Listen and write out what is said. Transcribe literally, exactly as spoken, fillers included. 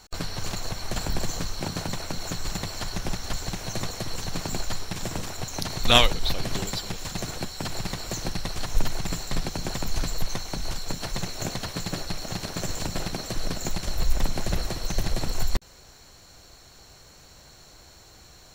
Now it looks like you're doing something.